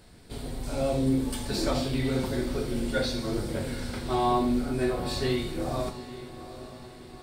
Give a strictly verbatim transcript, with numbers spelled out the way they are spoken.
Um, discussed with you whether we're going to put them in the dressing room. Um, and then obviously. Uh,